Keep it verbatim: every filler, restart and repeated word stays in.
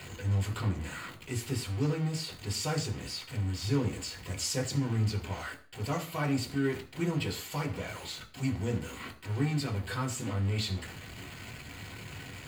and overcoming them. It's this willingness, decisiveness, and resilience that sets Marines apart. With our fighting spirit, we don't just fight battles, we win them. Marines are the constant our nation